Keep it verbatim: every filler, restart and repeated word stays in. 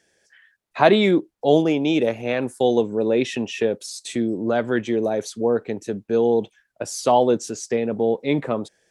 How do you only need a handful of relationships to leverage your life's work and to build a solid, sustainable income?